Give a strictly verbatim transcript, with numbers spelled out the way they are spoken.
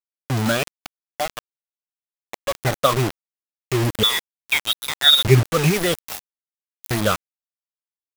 मैं करता हूँ गिर को नहीं देख